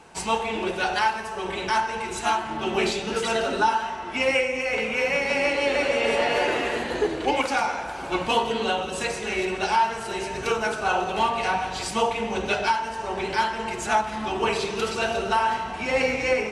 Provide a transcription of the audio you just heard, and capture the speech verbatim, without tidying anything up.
Smoking with the addicts, broken, I think it's hot. The way she looks like a lot. Yeah, yeah, yeah. One more time. We're both in love with the sexy lady with the eyelids lazy, the girl that's fly with the monkey eye. She's smoking with the addicts, broken, I think it's hot. The way she looks like a lot. Yeah, yeah.